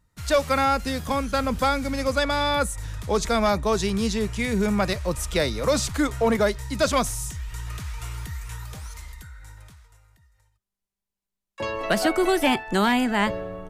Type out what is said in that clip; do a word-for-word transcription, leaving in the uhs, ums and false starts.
ちゃおうかなという魂胆の番組でございます。お時間はごじにじゅうきゅうふんまでお付き合いよろしくお願いいたします。和食御膳のあえは